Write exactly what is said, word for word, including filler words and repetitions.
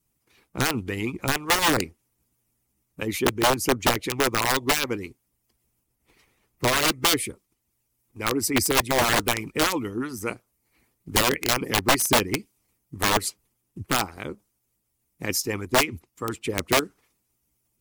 and being unruly. They should be in subjection with all gravity. For a bishop, notice he said you are ordained elders there in every city, verse five. That's Timothy, first chapter,